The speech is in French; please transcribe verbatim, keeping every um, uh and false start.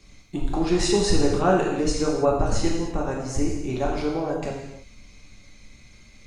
Une congestion cérébrale laisse le roi partiellement paralysé et largement incapable.